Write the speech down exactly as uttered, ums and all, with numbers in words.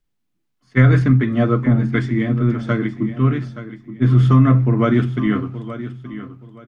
Se ha desempeñado como presidente de los agricultores de su zona por varios períodos.